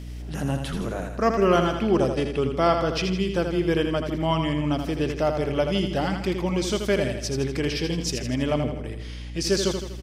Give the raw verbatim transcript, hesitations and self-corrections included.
La natura. Proprio la natura, ha detto il Papa, ci invita a vivere il matrimonio in una fedeltà per la vita, anche con le sofferenze del crescere insieme nell'amore. E si è soff-